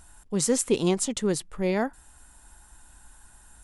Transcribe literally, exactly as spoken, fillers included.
Was this the answer to his prayer?